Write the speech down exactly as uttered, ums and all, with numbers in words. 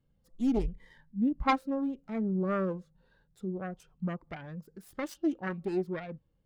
eating. Me personally, I love to watch mukbangs, especially on days where I